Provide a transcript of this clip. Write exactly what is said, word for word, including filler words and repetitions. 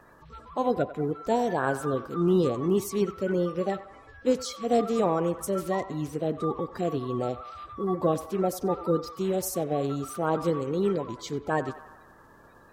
Ovoga puta razlog nije ni svirkana igra, već radionica za izradu okarine. U gostima smo kod Tiosava i Slađane Ninović u Tadić.